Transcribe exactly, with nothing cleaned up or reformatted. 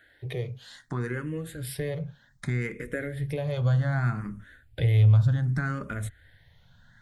Ok, podríamos hacer que este reciclaje vaya eh, más orientado a